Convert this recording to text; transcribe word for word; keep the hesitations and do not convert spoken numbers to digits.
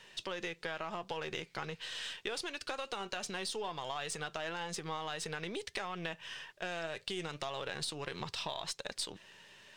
politiikkaa ja rahapolitiikkaa, niin jos me nyt katsotaan tässä näin suomalaisina tai länsimaalaisina, niin mitkä on ne ö, Kiinan talouden suurimmat haasteet sun?